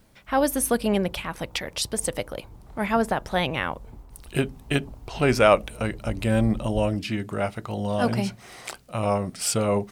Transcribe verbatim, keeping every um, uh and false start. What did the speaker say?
How is this looking in the Catholic Church specifically? Or how is that playing out? It it plays out, uh, again, along geographical lines. Okay. Uh, so